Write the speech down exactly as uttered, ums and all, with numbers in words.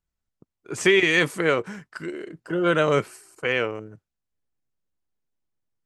Sí, es feo. C- Creo que era muy feo.